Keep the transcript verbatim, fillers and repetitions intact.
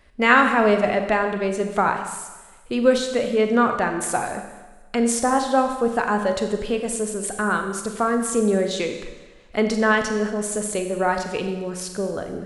Now, however, at Bounderby's advice, he wished that he had not done so, and started off with the other to the Pegasus's Arms to find Seigneur Jupe, and deny to little Sissy the right of any more schooling.